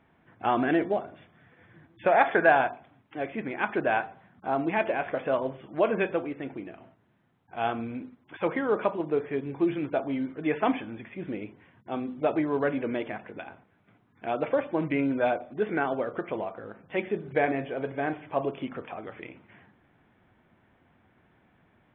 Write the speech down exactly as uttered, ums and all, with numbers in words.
Um, and it was. So after that, excuse me, after that, um, we had to ask ourselves, what is it that we think we know? Um, so here are a couple of the conclusions that we, or the assumptions, excuse me, um, that we were ready to make after that. Uh, the first one being that this malware, CryptoLocker, takes advantage of advanced public key cryptography.